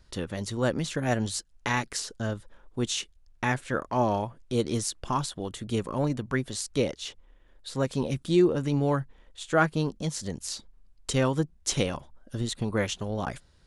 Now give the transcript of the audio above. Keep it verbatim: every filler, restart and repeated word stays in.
to ventilate Mister Adams' acts, of which, after all, it is possible to give only the briefest sketch, selecting a few of the more striking incidents, tell the tale of his congressional life.